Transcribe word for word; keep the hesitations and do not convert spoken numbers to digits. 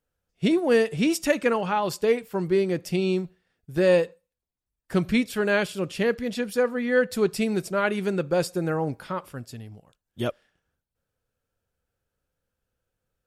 He went, he's taken Ohio State from being a team that competes for national championships every year to a team that's not even the best in their own conference anymore. Yep.